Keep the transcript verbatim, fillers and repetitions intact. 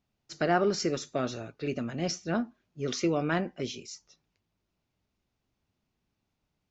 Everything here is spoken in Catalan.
Esperava la seva esposa, Clitemnestra, i el seu amant Egist.